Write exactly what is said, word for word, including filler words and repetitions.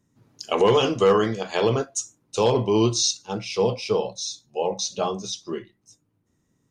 A woman wearing a helmet, tall boots and short shorts walks down the street.